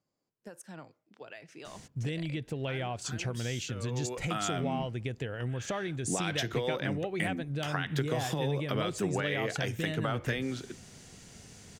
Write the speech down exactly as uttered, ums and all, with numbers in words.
That's kind of what I feel. Then today. You get to layoffs I'm, and terminations. So, it just takes um, a while to get there. And we're starting to see that pick up. And, and what we and haven't done practical yet, and again, about the way I think about things.